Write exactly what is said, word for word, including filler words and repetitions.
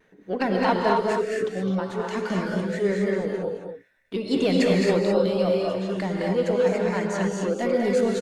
我感觉大部分都是普通的嘛，就是他可能是那种就一点成果都没有的，就感觉那种还是蛮辛苦的。但是你说